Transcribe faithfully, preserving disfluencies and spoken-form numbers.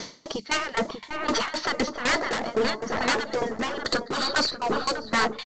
فعلا انت حاسه بالسعاده، لان السعاده بالنسبه لي بتتلخص في وجود